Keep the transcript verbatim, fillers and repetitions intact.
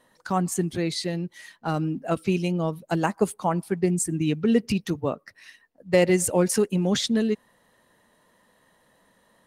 concentration, um, a feeling of a lack of confidence in the ability to work. There is also emotional